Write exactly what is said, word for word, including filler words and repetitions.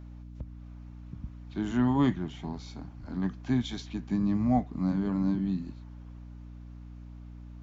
Ты же выключился. Электрический ты не мог, наверное, видеть.